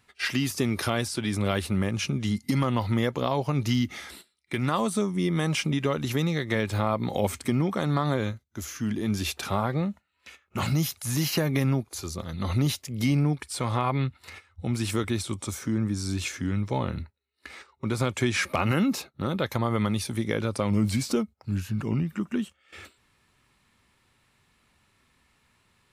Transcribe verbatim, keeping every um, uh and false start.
schließt den Kreis zu diesen reichen Menschen, die immer noch mehr brauchen, die genauso wie Menschen, die deutlich weniger Geld haben, oft genug ein Mangelgefühl in sich tragen, noch nicht sicher genug zu sein, noch nicht genug zu haben, um sich wirklich so zu fühlen, wie sie sich fühlen wollen. Und das ist natürlich spannend, ne? Da kann man, wenn man nicht so viel Geld hat, sagen, nun siehst du, die sind auch nicht glücklich.